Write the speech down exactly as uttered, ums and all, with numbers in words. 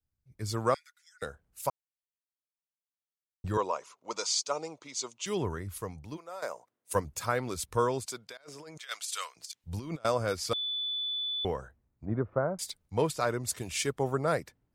is around the corner. Find your life with a stunning piece of jewelry from Blue Nile. From timeless pearls to dazzling gemstones, Blue Nile has some. Need it fast? Most items can ship overnight.